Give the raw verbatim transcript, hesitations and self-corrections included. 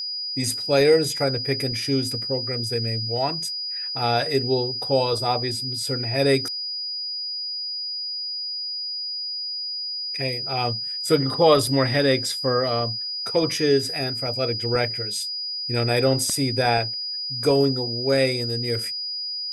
these players trying to pick and choose the programs they may want. Uh, it will cause obviously certain headaches. Okay, uh, so it can cause more headaches for uh, coaches and for athletic directors. You know, and I don't see that going away in the near future.